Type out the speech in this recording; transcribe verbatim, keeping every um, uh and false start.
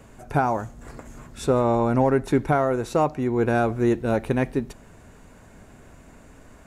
power. So in order to power this up, you would have it uh, connected to